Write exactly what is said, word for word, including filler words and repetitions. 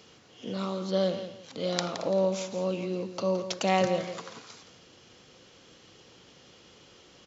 Now then, they are all for you. Go together.